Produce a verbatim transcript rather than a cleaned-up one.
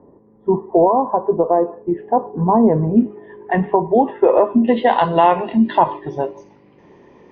Zuvor hatte bereits die Stadt Miami ein Verbot für öffentliche Anlagen in Kraft gesetzt.